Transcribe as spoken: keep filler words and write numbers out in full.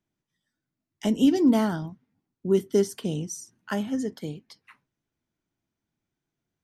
And even now, with this case, I hesitate.